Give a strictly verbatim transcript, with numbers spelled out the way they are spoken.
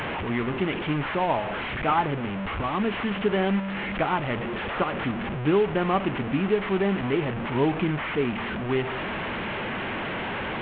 Well, you're looking at King Saul. God had made promises to them. God had sought to build them up and to be there for them, and they had broken faith with